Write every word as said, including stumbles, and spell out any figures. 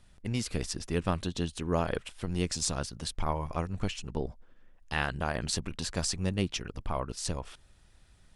In these cases, the advantages derived from the exercise of this power are unquestionable, and I am simply discussing the nature of the power itself.